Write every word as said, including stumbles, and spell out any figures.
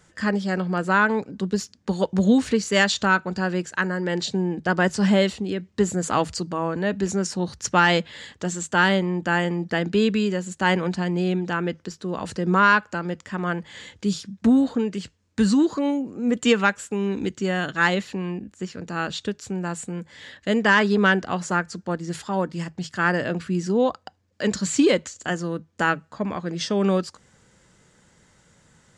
kann ich ja nochmal sagen, du bist beruflich sehr stark unterwegs, anderen Menschen dabei zu helfen, ihr Business aufzubauen, ne? Business hoch zwei, das ist dein, dein, dein Baby, das ist dein Unternehmen, damit bist du auf dem Markt, damit kann man dich buchen, dich besuchen, mit dir wachsen, mit dir reifen, sich unterstützen lassen. Wenn da jemand auch sagt, so, boah, diese Frau, die hat mich gerade irgendwie so interessiert, also da kommen auch in die Shownotes